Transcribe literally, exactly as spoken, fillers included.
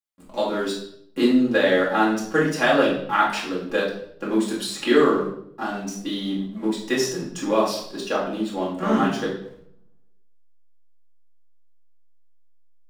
others in there, and pretty telling actually that the most obscure and the most distant to us, this Japanese one, mm. manuscript,